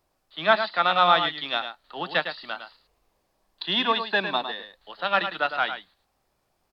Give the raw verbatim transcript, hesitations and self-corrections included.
東神奈川行きが到着します。黄色い線までお下がりください。